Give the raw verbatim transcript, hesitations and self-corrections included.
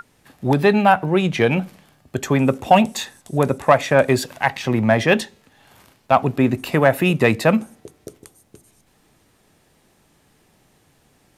Within that region, between the point where the pressure is actually measured, that would be the Q F E datum,